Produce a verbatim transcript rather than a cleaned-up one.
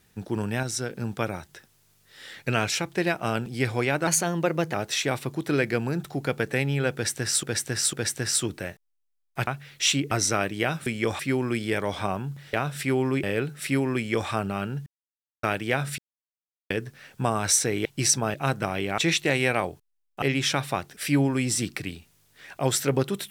încununează împărat. În al șaptelea an, Jehoiada s-a îmbărbătat și a făcut legământ cu căpeteniile peste, peste, peste sute. Și Azaria, fiul lui Ieroham, fiul lui El, fiul lui Iohanan, Azaria, fiul lui Ed, Maaseia, Ismael, Adaia, aceștia erau Elișafat, fiul lui Zicri. Au străbătut